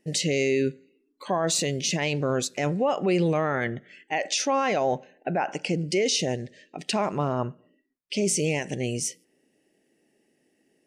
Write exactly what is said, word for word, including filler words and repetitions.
to Carson Chambers and what we learned at trial about the condition of Top Mom Casey Anthony's